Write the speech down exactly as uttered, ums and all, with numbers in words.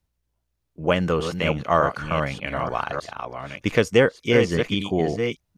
when those things are occurring in our lives, because there is an equal